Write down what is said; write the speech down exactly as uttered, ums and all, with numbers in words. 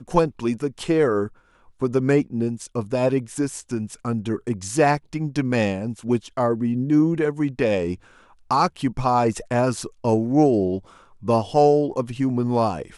consequently the care for the maintenance of that existence under exacting demands which are renewed every day occupies as a rule the whole of human life.